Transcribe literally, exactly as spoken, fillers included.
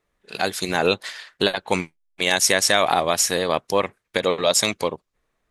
Al final la comida se hace a, a base de vapor, pero lo hacen por,